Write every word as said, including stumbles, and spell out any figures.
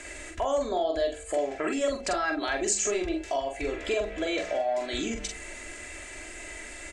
All know that for real-time live streaming of your gameplay on YouTube.